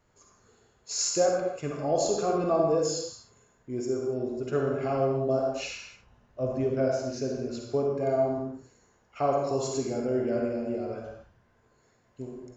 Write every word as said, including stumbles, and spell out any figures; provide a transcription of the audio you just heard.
Step can also come in on this because it will determine how much of the opacity setting is put down, how close together, yada, yada, yada.